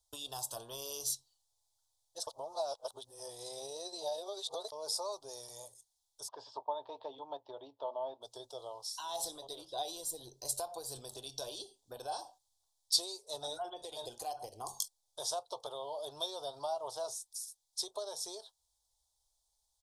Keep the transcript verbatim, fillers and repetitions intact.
ruinas tal vez. Es como una todo eso de es que se supone que ahí cayó un meteorito, ¿no? El meteorito de los Ah, es el meteorito, ahí es el está pues el meteorito ahí, ¿verdad? Sí, en el, el meteorito, en, el cráter, ¿no? Exacto, pero en medio del mar, o sea, sí puedes ir.